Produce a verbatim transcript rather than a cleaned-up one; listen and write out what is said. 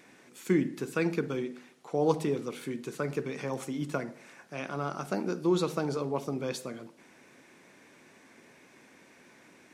food, to think about quality of their food, to think about healthy eating. Uh, and I, I think that those are things that are worth investing in.